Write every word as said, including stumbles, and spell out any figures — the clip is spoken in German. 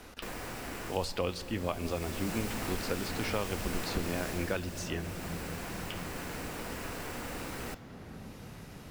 Rostolski war in seiner Jugend sozialistischer Revolutionär in Galizien.